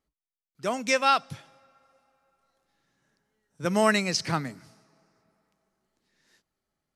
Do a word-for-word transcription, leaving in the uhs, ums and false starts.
Don't give up. The morning is coming.